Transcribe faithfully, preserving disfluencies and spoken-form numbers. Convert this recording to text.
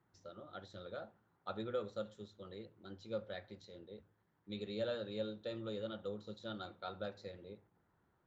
ఇస్తాను అడిషనల్గా. అవి కూడా ఒకసారి చూసుకోండి, మంచిగా ప్రాక్టీస్ చేయండి. మీకు రియల్ రియల్ టైంలో ఏదైనా డౌట్స్ వచ్చినా నాకు కాల్ బ్యాక్ చేయండి.